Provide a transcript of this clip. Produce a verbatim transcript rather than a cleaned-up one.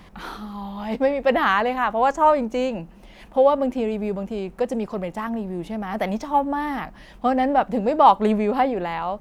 อ๋อไม่มีปัญหาเลยค่ะเพราะว่าชอบจริงๆเพราะว่าบางทีรีวิวบางทีก็จะมีคนไปจ้างรีวิวใช่ไหมแต่นี่ชอบมากเพราะนั้นแบบถึงไม่บอกรีวิวให้อยู่แล้ว